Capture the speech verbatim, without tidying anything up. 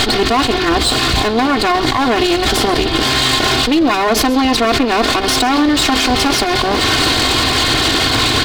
to the docking hatch and lower dome already in the facility. Meanwhile, assembly is wrapping up on a Starliner structural test cycle